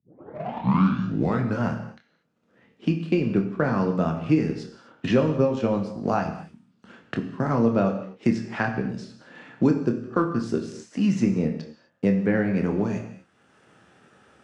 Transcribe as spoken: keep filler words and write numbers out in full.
Why not? He came to prowl about his, Jean Valjean's life, to prowl about his happiness, with the purpose of seizing it and bearing it away.